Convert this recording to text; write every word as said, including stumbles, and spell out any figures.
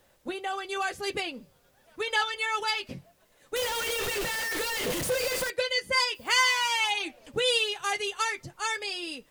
We know when you are sleeping. We know when you're awake. We know when you've been bad or good. Swingers, for goodness sake, hey! We are the Art Army.